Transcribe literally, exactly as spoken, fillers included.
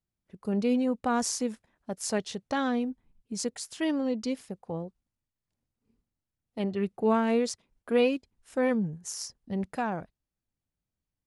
To continue passive at such a time is extremely difficult and requires great firmness and courage.